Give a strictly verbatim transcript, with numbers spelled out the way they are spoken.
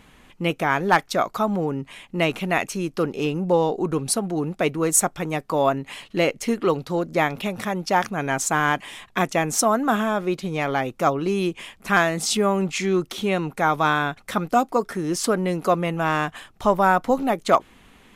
ในการหลักเจาะข้อมูลในขณะที่ตนเองบ่อุดมสมบูรณ์ไปด้วยทรัพยากรและถูกลงโทษอย่างแข่งขันจากนานาชาติอาจารย์สอนมหาวิทยาลัยเกาหลีท่านซยองจูเคียมกล่าวว่าคำตอบก็คือส่วนหนึ่งก็แม่นว่าเพราะว่าพวกนักเจาะ